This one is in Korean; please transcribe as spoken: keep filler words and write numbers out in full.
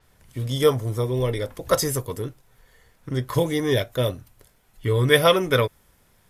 유기견 봉사동아리가 똑같이 있었거든. 근데 거기는 약간 연애하는 데라고